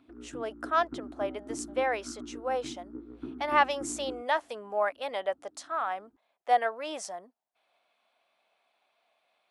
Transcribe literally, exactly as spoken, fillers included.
actually contemplated this very situation, and having seen nothing more in it at the time than a reason